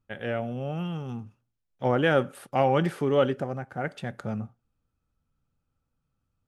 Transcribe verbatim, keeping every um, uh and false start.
É um. Olha, aonde furou ali tava na cara que tinha cano.